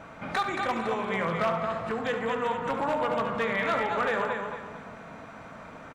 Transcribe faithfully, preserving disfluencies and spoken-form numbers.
कभी कमजोर नहीं होता, क्योंकि जो लोग टुकड़ों पर बनते हैं ना वो बड़े होते